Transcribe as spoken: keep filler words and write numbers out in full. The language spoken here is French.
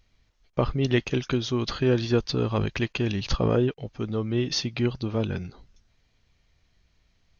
Parmi les quelques autres réalisateurs avec lesquels il travaille, on peut nommer Sigurd Wallén.